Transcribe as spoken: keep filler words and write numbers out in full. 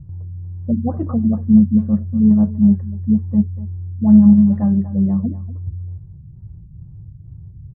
Zergatik kontrazinatu sortu legatzen dituzte, baina uneak aldiz gehiago.